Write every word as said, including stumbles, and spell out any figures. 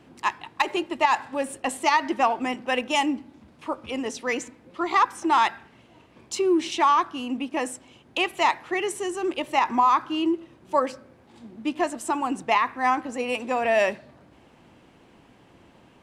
I, I think that that was a sad development, but again, per, in this race, perhaps not too shocking, because if that criticism, if that mocking for because of someone's background, because they didn't go to